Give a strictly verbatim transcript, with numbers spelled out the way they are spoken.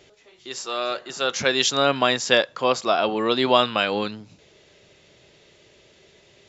It's a it's a traditional mindset cause like I would really want my own